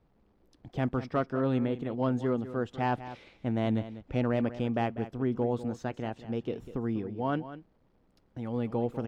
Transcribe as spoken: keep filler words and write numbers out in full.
Kemper struck early, making it one zero in the first half, and then Panorama came back with three goals in the second half to make it three one. The only goal for the